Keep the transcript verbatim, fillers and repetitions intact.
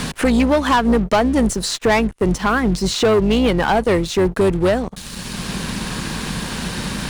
for you will have an abundance of strength and time to show me and others your goodwill.